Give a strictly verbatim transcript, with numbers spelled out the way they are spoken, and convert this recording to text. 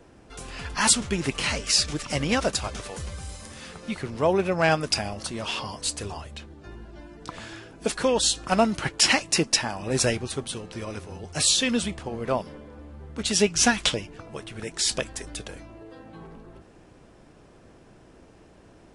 As would be the case with any other type of oil, you can roll it around the towel to your heart's delight. Of course, an unprotected towel is able to absorb the olive oil as soon as we pour it on, which is exactly what you would expect it to do.